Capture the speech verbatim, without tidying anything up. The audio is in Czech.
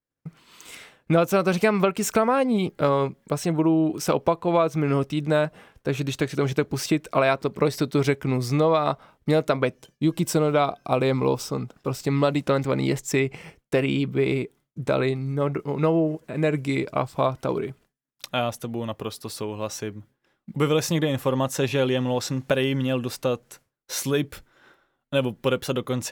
No a co na to říkám, velký zklamání. Uh, vlastně budu se opakovat z minulého týdne, takže když tak si to můžete pustit, ale já to pro jistotu řeknu znova. Měl tam být Yuki Tsunoda a Liam Lawson, prostě mladý talentovaný jezdci, který by dali no, novou energii Alfa Tauri. A já s tebou naprosto souhlasím. Objevily se někde informace, že Liam Lawson prej měl dostat slib nebo podepsat dokonce